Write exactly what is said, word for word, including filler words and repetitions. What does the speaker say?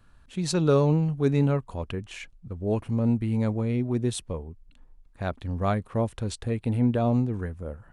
She is alone within her cottage, the waterman being away with his boat. Captain Ryecroft has taken him down the river.